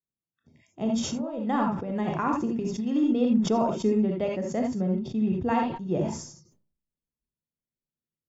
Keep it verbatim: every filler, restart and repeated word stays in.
And sure enough, when I asked if he's really named George during the deck assessment, he replied yes.